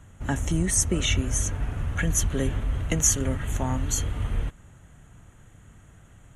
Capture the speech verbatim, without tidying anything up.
A few species, principally insular forms.